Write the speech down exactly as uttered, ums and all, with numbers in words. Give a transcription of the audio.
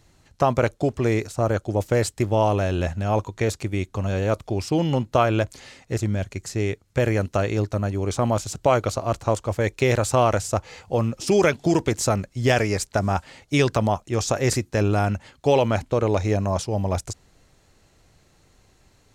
Tampere kuplii sarjakuvafestivaaleille. Ne alkoi keskiviikkona ja jatkuu sunnuntaille. Esimerkiksi perjantai-iltana juuri samaisessa paikassa Art House Cafe Kehräsaaressa on Suuren Kurpitsan järjestämä iltama, jossa esitellään kolme todella hienoa suomalaista